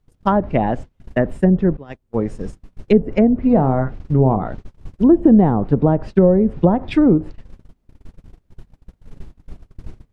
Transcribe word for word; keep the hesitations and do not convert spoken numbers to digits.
podcast that center Black voices. It's N P R Noir. Listen now to Black Stories, Black Truths,